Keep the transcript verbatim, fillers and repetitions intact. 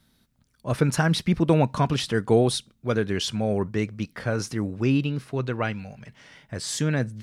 Oftentimes, people don't accomplish their goals, whether they're small or big, because they're waiting for the right moment. As soon as